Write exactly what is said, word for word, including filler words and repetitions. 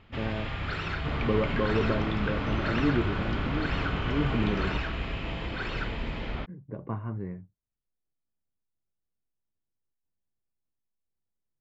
uh, bawa bawa beban sama ini gitu kan, ini, ini sebenarnya nggak paham saya.